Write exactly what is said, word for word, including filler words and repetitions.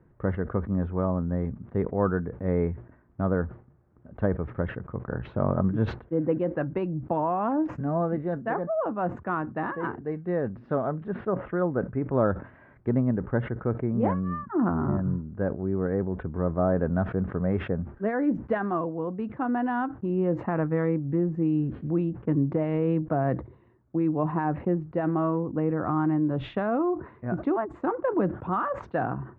pressure cooking as well, and they, they ordered a another type of pressure cooker. So I'm just... Did they get the big Boss? No, they just... Several they got, of us got that. They, they did. So I'm just so thrilled that people are getting into pressure cooking, yeah. and, and that we were able to provide enough information. Larry's demo will be coming up. He has had a very busy week and day, but we will have his demo later on in the show. Yeah. He's doing something with pasta.